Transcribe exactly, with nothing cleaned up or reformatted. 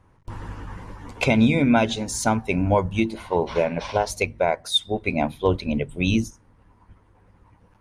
Can you imagine something more beautiful than a plastic bag swooping and floating in the breeze?